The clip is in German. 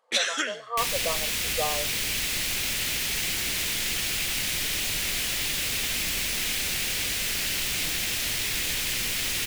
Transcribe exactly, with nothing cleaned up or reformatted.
vergangenen Haar gegangen zu sein.